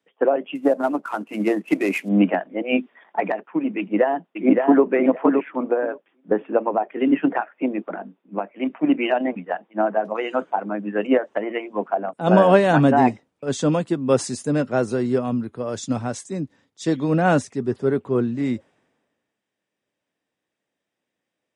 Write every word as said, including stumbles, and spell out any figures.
اصطلاح چیزی هم نام کانتینجنسی بهشون میگن، یعنی اگر پولی بگیرن بگیرن پولو بین خودشون به به اصطلاح موکلینشون تقسیم میکنن. موکلین پولی به اینا نمیدن، اینا در واقع اینا سرمایه‌گذاری از طریق این وکلا. اما آقای احمدی، شما که با سیستم قضایی آمریکا آشنا هستین، چگونه است که به طور کلی